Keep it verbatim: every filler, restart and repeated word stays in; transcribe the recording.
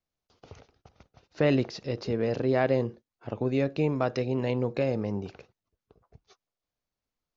Felix Etxeberriaren argudioekin bat egin nahi nuke hemendik.